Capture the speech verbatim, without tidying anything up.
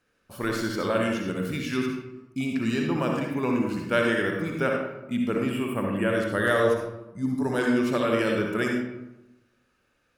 Ofrece salarios y beneficios, incluyendo matrícula universitaria gratuita y permisos familiares pagados y un promedio salarial de treinta